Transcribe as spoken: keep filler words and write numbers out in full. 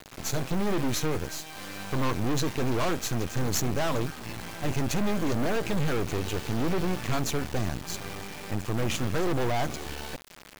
and community service, promote music and the arts in the Tennessee Valley, and continue the American heritage of community concert bands. Information available at